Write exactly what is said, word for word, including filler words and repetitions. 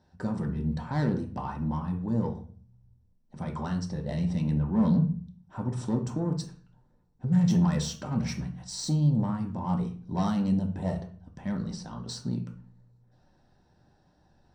governed entirely by my will. If I glanced at anything in the room, I would float towards it. Imagine my astonishment at seeing my body lying in the bed, apparently sound asleep.